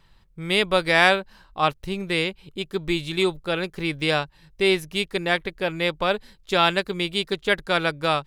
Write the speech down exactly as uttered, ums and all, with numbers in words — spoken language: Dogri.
में बगैर अर्थिंग दे इक बिजली उपकरण खरीदेआ ते इसगी कनैक्ट करने पर चानक मिगी इक झटका लग्गा।